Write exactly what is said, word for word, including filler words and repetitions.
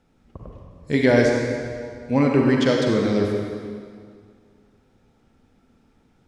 Hey guys, wanted to reach out to another